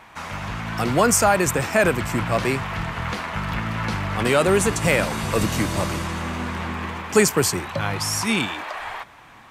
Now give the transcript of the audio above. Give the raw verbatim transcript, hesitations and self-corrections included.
On one side is the head of a cute puppy. On the other is the tail of a cute puppy. Please proceed. I see.